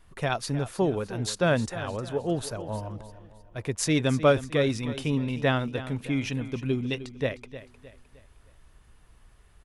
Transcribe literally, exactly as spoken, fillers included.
Lookouts in the forward and stern towers were also armed. I could see them both gazing keenly down at the confusion of the blue-lit deck.